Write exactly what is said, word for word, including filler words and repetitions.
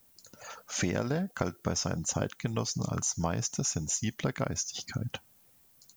Fehrle galt bei seinen Zeitgenossen als Meister sensibler Geistigkeit.